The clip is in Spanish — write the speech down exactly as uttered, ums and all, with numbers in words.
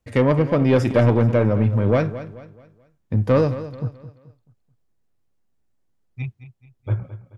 Es que hemos respondido si te has dado cuenta de lo mismo igual. En todo.